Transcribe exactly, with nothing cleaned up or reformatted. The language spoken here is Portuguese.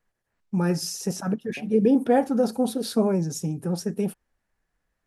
Mas você sabe que eu cheguei bem perto das construções, assim, então você tem